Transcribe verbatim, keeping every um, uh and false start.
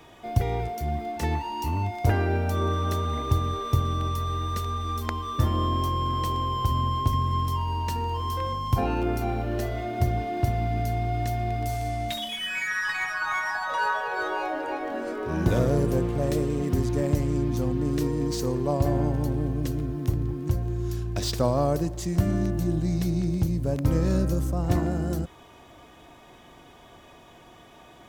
Love had played his games on me so long, I started to believe I'd never find